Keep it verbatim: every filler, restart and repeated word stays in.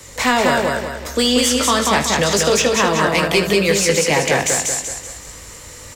Power. Power. Please, Please contact, contact Nova Scotia Power, Power and give them your civic address. address.